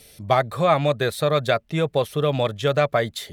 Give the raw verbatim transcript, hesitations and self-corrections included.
ବାଘ ଆମ ଦେଶର ଜାତୀୟ ପଶୁର ମର୍ଯ୍ୟଦା ପାଇଛି ।